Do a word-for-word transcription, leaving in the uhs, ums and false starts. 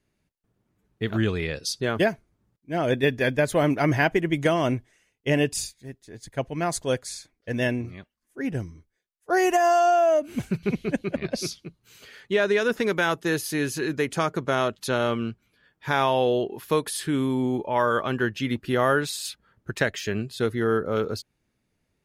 It yeah. really is. Yeah. Yeah. No, it, it, that's why I'm I'm happy to be gone. And it's it's, it's a couple mouse clicks and then yep. freedom. Freedom. Yes. Yeah. The other thing about this is they talk about um, how folks who are under G D P R's protection. So if you're a, a